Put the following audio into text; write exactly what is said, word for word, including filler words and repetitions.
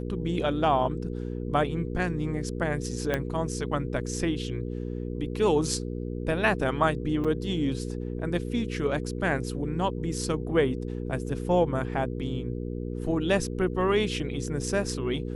to be alarmed by impending expenses and consequent taxation, because the latter might be reduced and the future expense would not be so great as the former had been. For less preparation is necessary